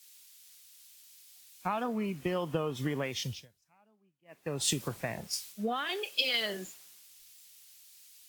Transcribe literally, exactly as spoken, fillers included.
How do we build those relationships? How do we get those super fans? One is